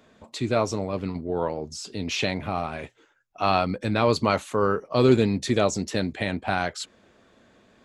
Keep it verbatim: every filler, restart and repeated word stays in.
two thousand eleven Worlds in Shanghai. Um, and that was my first, other than two thousand ten Pan Pacs,